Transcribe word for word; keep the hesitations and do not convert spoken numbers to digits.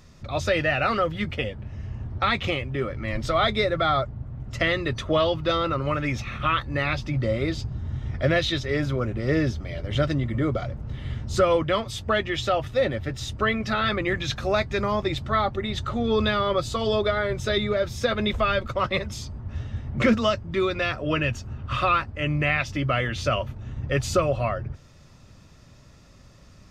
I'll say that. I don't know if you can. I can't do it, man. So I get about ten to twelve done on one of these hot, nasty days. And that just is what it is, man. There's nothing you can do about it. So don't spread yourself thin. If it's springtime and you're just collecting all these properties, cool, now I'm a solo guy and say you have seventy-five clients. Good luck doing that when it's hot and nasty by yourself. It's so hard.